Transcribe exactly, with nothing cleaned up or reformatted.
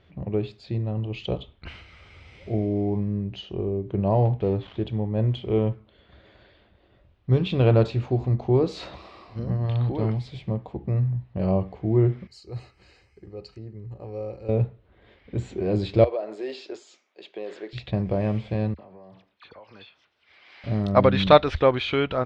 Oder ich ziehe in eine andere Stadt. Und äh, genau, da steht im Moment äh, München relativ hoch im Kurs. Ja, cool. äh, da muss ich mal gucken. Ja, cool. Ist äh, übertrieben. Aber äh, ist, also ich glaube an sich ist, ich bin jetzt wirklich kein Bayern-Fan, aber. Ich auch nicht. Ähm, aber die Stadt ist, glaube ich, schön an.